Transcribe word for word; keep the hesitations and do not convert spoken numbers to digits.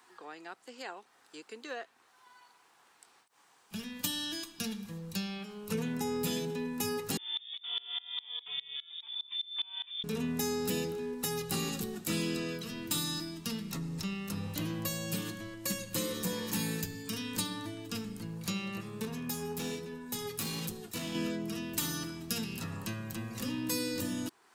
going up the hill. You can do it.